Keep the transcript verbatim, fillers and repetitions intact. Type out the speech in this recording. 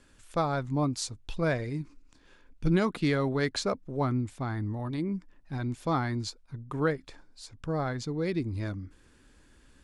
five months of play, Pinocchio wakes up one fine morning and finds a great surprise awaiting him.